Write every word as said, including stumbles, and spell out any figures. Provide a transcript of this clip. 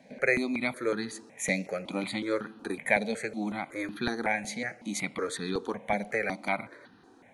predio Miraflores se encontró el señor Ricardo Segura en flagrancia y se procedió por parte de la C A R